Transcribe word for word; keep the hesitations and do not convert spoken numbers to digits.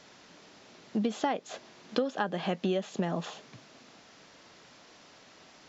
Besides, those are the happiest smells.